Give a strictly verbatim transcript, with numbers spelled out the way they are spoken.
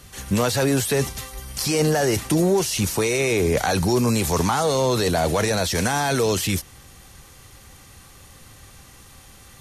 ¿No ha sabido usted quién la detuvo? Si fue algún uniformado de la Guardia Nacional o si